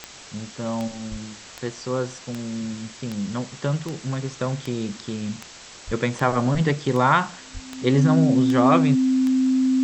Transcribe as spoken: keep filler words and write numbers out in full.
Então, pessoas com, enfim, não, tanto uma questão que, que eu pensava muito é que lá, eles não, os jovens